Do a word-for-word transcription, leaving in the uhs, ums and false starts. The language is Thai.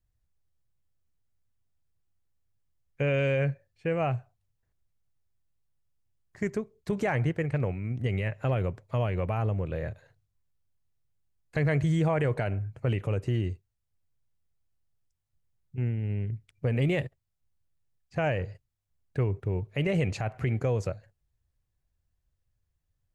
เออใช่ป่ะคือทุกทุกอย่างที่เป็นขนมอย่างเงี้ยอร่อยกว่าอร่อยกว่าบ้านเราหมดเลยอะทั้งทั้งที่ยี่ห้อเดียวกันผลิตคนละที่อืมเหมือนไอเนี้ยใช่ถูกถูกไอเนี้ยเห็นชัด Pringles อะ